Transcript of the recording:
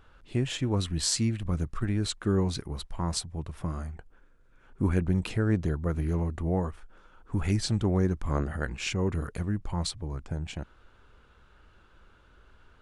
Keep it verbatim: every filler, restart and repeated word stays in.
Here she was received by the prettiest girls it was possible to find, who had been carried there by the yellow dwarf, who hastened to wait upon her and showed her every possible attention.